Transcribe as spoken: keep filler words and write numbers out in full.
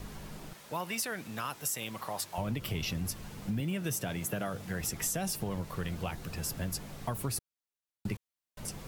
While these are not the same across all indications, many of the studies that are very successful in recruiting Black participants are for indications.